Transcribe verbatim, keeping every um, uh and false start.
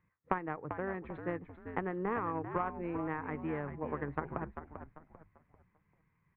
find out what they're interested, and then now broadening that idea of what we're going to talk about.